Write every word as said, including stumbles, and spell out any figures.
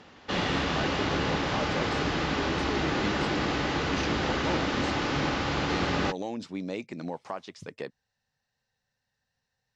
The more loans we make and the more projects that get